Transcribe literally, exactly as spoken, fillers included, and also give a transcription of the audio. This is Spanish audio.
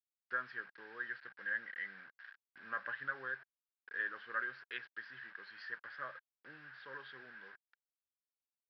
todo ellos te ponían en una página web eh, los horarios específicos. Si se pasaba un solo segundo